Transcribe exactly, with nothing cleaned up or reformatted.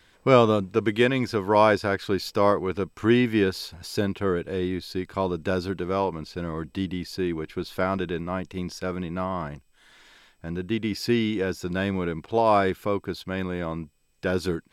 Well, the, the beginnings of RISE actually start with a previous center at A U C called the Desert Development Center, or D D C, which was founded in nineteen seventy-nine. And the D D C, as the name would imply, focused mainly on desert